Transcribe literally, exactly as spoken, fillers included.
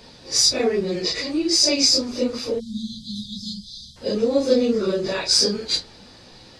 Experiment, can you say something for me? A Northern England accent.